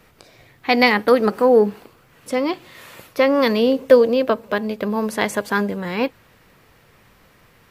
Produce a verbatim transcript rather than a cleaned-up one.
hay là tôi mà cô chẳng ấy chẳng là ní tôi ní bập bần đi tầm hôm sai sập sang từ máy